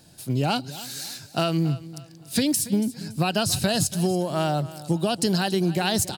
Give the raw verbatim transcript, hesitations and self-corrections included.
Ja? Ähm, Pfingsten war das Fest, wo, äh, wo Gott den Heiligen Geist